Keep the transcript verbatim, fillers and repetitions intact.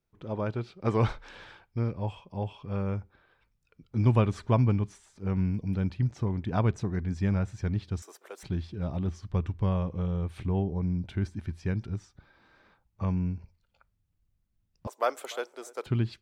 arbeitet. Also ne, auch, auch äh, nur weil du Scrum benutzt, ähm, um dein Team zu und die Arbeit zu organisieren, heißt es ja nicht, dass das plötzlich äh, alles super duper äh, flow und höchst effizient ist. Ähm, aus meinem Verständnis natürlich